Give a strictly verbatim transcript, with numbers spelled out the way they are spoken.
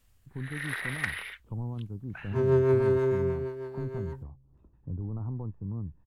본 적이 있거나 경험한 적이 있다는 항상이죠. 누구나 한 번쯤은